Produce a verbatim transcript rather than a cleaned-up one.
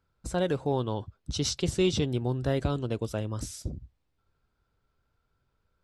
話される方の知識水準に問題があるのでございます。